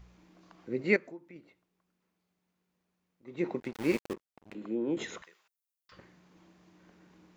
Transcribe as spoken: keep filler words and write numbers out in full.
Где купить? Где купить лейку гигиенической?